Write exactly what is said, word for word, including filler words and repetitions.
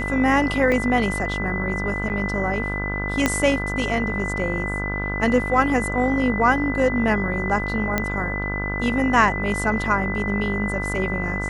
If a man carries many such memories with him into life, he is safe to the end of his days, and if one has only one good memory left in one's heart, even that may sometime be the means of saving us.